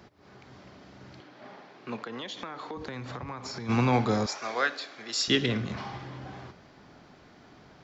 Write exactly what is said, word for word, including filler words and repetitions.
Ну, конечно, охота информации много основать весельями.